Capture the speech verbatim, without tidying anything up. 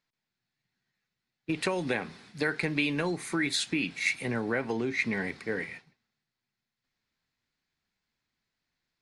He told them, "There can be no free speech in a revolutionary period."